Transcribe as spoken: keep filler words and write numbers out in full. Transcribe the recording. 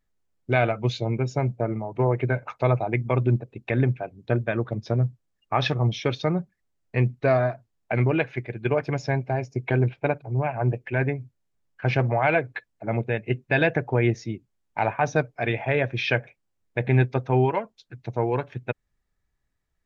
لا لا، بص يا هندسه، انت الموضوع كده اختلط عليك برضو. انت بتتكلم في الموتيل بقاله كام سنه؟ عشرة خمستاشر سنه. انت انا بقول لك فكر دلوقتي. مثلا انت عايز تتكلم في ثلاث انواع: عندك كلادنج، خشب معالج، على موتيل. الثلاثه كويسين على حسب اريحيه في الشكل. لكن التطورات التطورات في